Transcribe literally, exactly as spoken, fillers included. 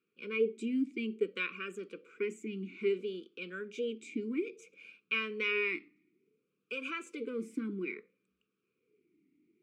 And I do think that that has a depressing, heavy energy to it, and that it has to go somewhere.